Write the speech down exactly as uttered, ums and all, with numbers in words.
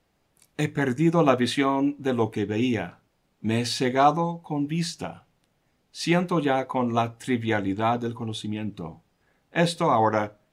He perdido la visión de lo que veía. Me he cegado con vista. Siento ya con la trivialidad del conocimiento. Esto ahora